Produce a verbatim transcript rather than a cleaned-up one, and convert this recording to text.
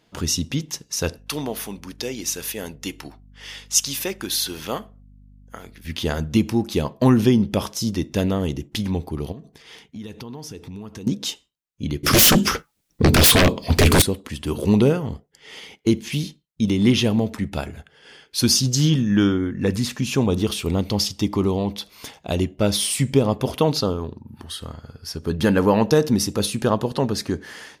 précipite, ça tombe en fond de bouteille et ça fait un dépôt. Ce qui fait que ce vin, hein, vu qu'il y a un dépôt qui a enlevé une partie des tanins et des pigments colorants, il a tendance à être moins tannique, il est plus souple, on perçoit en quelque sorte plus de rondeur, et puis il est légèrement plus pâle. Ceci dit, le, la discussion, on va dire, sur l'intensité colorante, elle est pas super importante. Ça, bon, ça, ça peut être bien de l'avoir en tête, mais c'est pas super important parce que